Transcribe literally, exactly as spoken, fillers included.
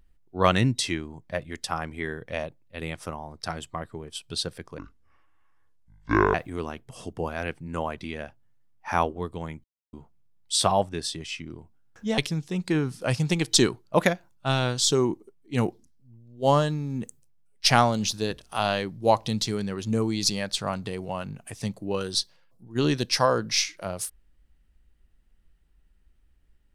run into at your time here at, at Amphenol and Times Microwave specifically? That you were like, oh boy, I have no idea how we're going to solve this issue. Yeah, I can think of I can think of two. Okay. Uh, so you know, one challenge that I walked into and there was no easy answer on day one, I think, was really the charge uh,